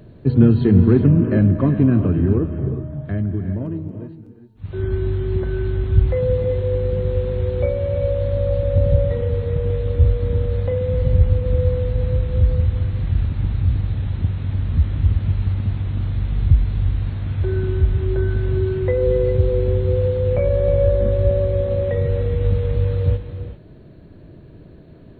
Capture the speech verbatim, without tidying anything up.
Listeners in Britain and continental Europe, and good morning,